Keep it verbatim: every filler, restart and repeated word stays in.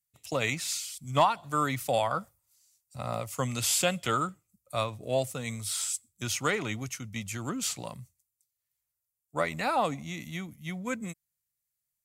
place, not very far uh, from the center of all things Israeli, which would be Jerusalem. Right now, you, you, you wouldn't